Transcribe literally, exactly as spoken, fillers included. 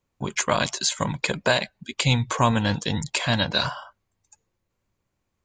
which writers from Quebec became prominent in Canada.